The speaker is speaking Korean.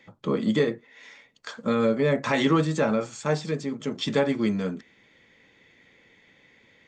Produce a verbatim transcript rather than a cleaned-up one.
또 이게 어, 그냥 다 이루어지지 않아서 사실은 지금 좀 기다리고 있는